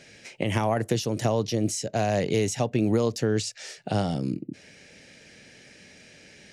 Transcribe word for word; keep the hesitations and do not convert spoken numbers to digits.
and how artificial intelligence uh, is helping realtors um,